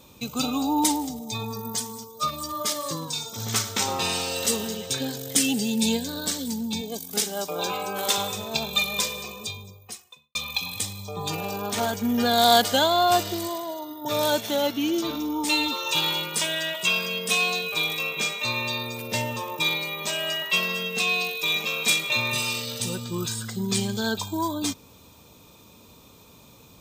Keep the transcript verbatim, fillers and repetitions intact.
игру. Только ты меня не провожай. Я одна до дома доберусь. Потускнел огонь.